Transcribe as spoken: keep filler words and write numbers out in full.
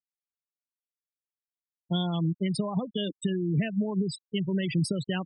Um, and so I hope to, to have more of this information sussed out